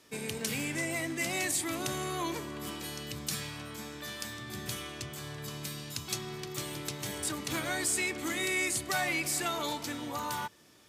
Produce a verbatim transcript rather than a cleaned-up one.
Leaving this room till Percy Priest breaks open wide.